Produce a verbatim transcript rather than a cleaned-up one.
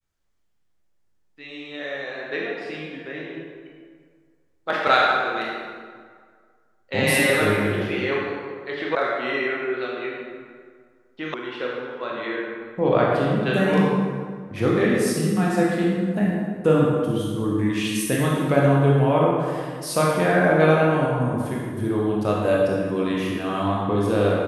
Sim, é bem mais simples, bem mais prático também. Com É, mas, enfim, certeza. eu, eu tive aqui, eu e meus amigos, que bonito, é muito maneiro. Pô, aqui não Já jogou? tem. Joguei sim, mas aqui não tem tantos boliches. Tem um aqui perto de onde eu moro, só que a a galera não, não fi- virou muito adepta de boliche, não. É uma coisa